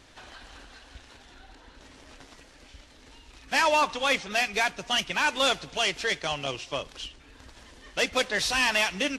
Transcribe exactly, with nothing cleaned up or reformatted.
Now I walked away from that and got to thinking, I'd love to play a trick on those folks. They put their sign out and didn't